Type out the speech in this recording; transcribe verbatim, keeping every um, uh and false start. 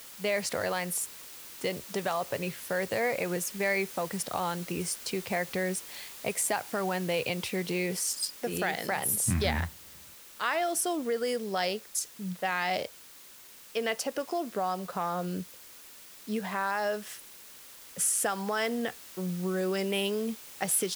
their storylines didn't develop any further. It was very focused on these two characters, except for when they introduced the, the friends. friends. Mm-hmm. Yeah. I also really liked that in a typical rom-com, you have someone ruining a situation